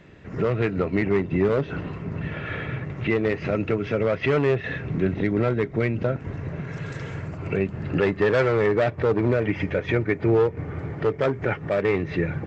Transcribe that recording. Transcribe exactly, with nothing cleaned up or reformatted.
dos del dos mil veintidós, quienes ante observaciones del Tribunal de Cuentas reiteraron el gasto de una licitación que tuvo total transparencia